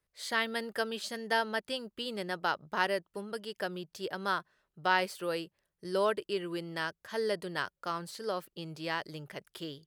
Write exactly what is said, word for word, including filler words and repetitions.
Simon ꯀꯃꯤꯁꯟꯗ ꯃꯇꯦꯡ ꯄꯤꯅꯅꯕ ꯚꯥꯔꯠ ꯄꯨꯝꯕꯒꯤ committee ꯑꯃ ꯚꯥꯏꯁꯔꯣꯏ ꯂꯣꯔꯗ ꯏꯔꯋꯤꯟꯅ ꯈꯜꯂꯗꯨꯅ ꯀꯥꯎꯟꯁꯤꯜ ꯑꯣꯐ ꯏꯟꯗꯤꯌꯥ ꯂꯤꯡꯈꯠꯈꯤ꯫